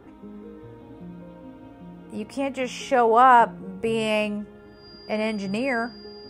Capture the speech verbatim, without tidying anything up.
You can't just show up being an engineer